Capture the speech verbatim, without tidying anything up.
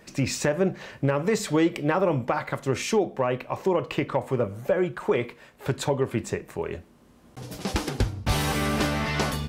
sixty-seven. Now this week, now that I'm back after a short break, I thought I'd kick off with a very quick photography tip for you.